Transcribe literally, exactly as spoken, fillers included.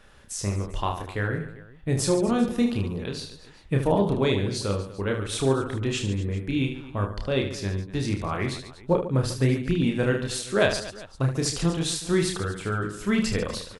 Same apothecary. And so what I'm thinking is, if all duennas of whatever sort or condition they may be are plagues and busybodies, what must they be that are distressed, like this Countess Three Skirts or Three Tails,